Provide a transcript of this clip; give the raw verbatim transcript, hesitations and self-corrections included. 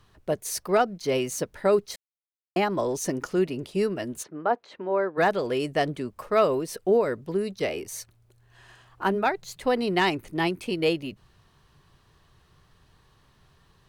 but scrub jays approach mammals, including humans, much more readily than do crows or blue jays. On March twenty-ninth, nineteen eighty,